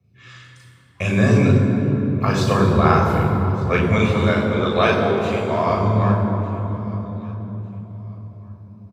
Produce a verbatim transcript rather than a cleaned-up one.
And then I started laughing. Like when when that when the light bulb came on,